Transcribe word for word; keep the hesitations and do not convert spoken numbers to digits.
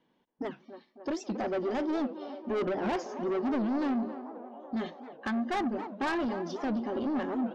Nah, terus kita bagi lagi, dua belas dibagi dengan enam. Nah, angka berapa yang jika dikali enam